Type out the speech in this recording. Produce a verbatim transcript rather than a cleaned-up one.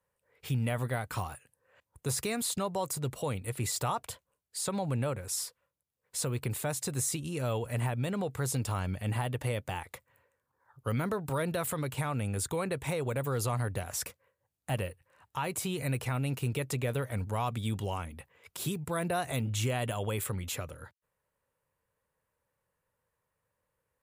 He never got caught. The scam snowballed to the point if he stopped, someone would notice. So he confessed to the C E O and had minimal prison time and had to pay it back. Remember, Brenda from accounting is going to pay whatever is on her desk. Edit. I T and accounting can get together and rob you blind. Keep Brenda and Jed away from each other.